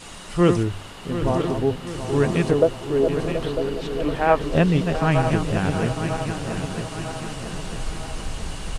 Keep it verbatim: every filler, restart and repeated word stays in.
Further, impossible for an intellectual to have any kind of data.